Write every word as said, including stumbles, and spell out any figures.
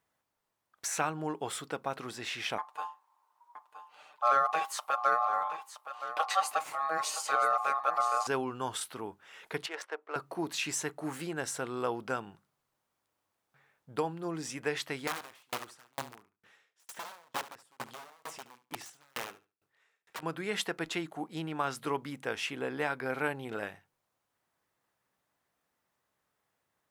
Psalmul o sută patruzeci și șapte. Zeul nostru, căci este plăcut și se cuvine să-L lăudăm. Domnul zidește iarăși Ierusalimul, strânge pe sughiații lui Israel, măduiește pe cei cu inima zdrobită și le leagă rănile.